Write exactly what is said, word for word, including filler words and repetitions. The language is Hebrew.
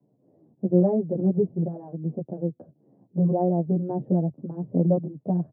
אז אולי הזדמנות בשבילה להרגיש את הריק, ואולי להבין משהו על עצמה שעוד לא גילתה,